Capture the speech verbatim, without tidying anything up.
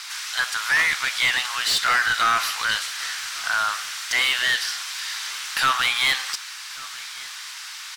At the very beginning, we started off with um, David coming in